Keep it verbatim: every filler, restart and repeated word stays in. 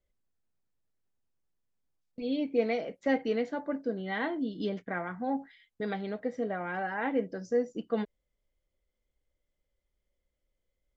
Sí, tiene, o sea, tiene esa oportunidad y, y el trabajo me imagino que se la va a dar, entonces, y como